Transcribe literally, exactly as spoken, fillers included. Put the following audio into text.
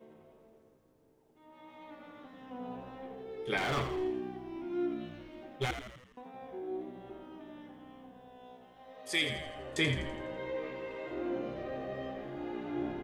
Claro, claro. Sí, sí.